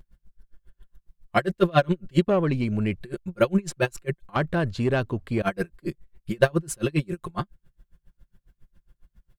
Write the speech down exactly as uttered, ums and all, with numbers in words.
அடுத்த வாரம் தீபாவளியை முன்னிட்டு brownies basket atta jeera cookie ஆர்டருக்கு ஏதாவது சலுகை இருக்குமா?